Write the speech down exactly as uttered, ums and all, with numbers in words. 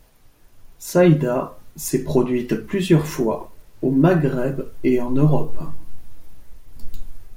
Saïda s'est produite plusieurs fois au Maghreb et en Europe.